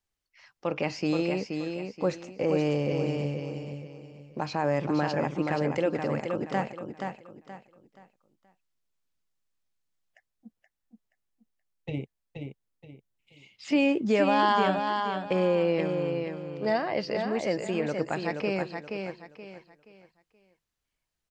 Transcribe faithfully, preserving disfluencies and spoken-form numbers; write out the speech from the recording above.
Porque así, porque así pues, pues eh, vas a ver vas más, a ver gráficamente más lo que te voy a contar. contar, contar. Sí, sí, sí. Sí, lleva, sí, lleva eh, eh, nada, es, es muy sencillo. Es muy lo que pasa, sencillo, que, lo que, pasa que